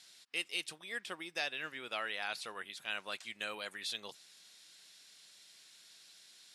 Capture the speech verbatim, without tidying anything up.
It, it's weird to read that interview with Ari Aster where he's kind of like, you know, every single